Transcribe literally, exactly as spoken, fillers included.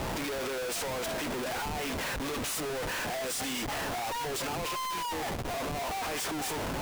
together as far as the people that I look for as the uh, most knowledgeable people about high school football.